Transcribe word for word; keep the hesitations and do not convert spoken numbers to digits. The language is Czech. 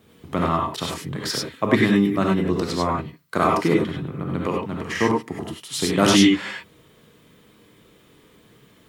na třeba v indexech, abych na ně byl takzvaný krátký, nebyl, nebyl short, pokud se jí daří.